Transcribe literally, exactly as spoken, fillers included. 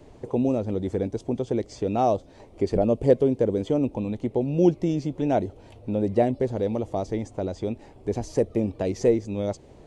comunas en los diferentes puntos seleccionados que serán objeto de intervención con un equipo multidisciplinario, en donde ya empezaremos la fase de instalación de esas setenta y seis nuevas